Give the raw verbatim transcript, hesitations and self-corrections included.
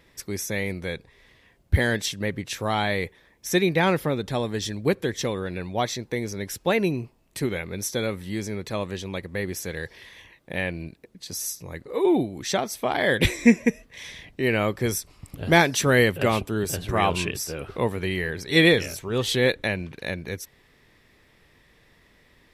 basically saying that parents should maybe try sitting down in front of the television with their children and watching things and explaining to them instead of using the television like a babysitter. And just like, oh, shots fired. You know, because Matt and Trey have gone through some problems shit, over the years. It is. Yeah. It's real shit, and, and it's